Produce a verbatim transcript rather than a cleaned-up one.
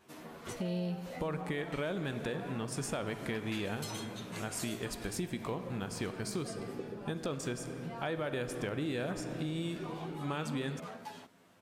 Sí. Porque realmente no se sabe qué día así específico nació Jesús. Entonces, hay varias teorías y más bien